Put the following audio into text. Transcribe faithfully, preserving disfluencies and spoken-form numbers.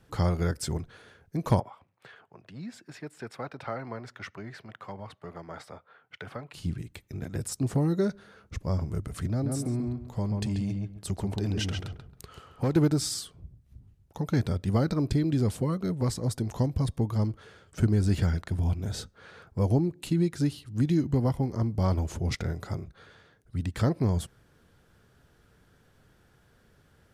Lokalredaktion in Korbach. Und dies ist jetzt der zweite Teil meines Gesprächs mit Korbachs Bürgermeister Stefan Kiewig. In der letzten Folge sprachen wir über Finanzen, Conti, Zukunft Innenstadt. Heute wird es konkreter. Die weiteren Themen dieser Folge, was aus dem Kompass-Programm für mehr Sicherheit geworden ist. Warum Kiewig sich Videoüberwachung am Bahnhof vorstellen kann. Wie die Krankenhaus